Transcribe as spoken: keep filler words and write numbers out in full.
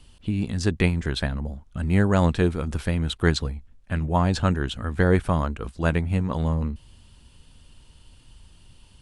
He is a dangerous animal, a near relative of the famous grizzly, and wise hunters are very fond of letting him alone.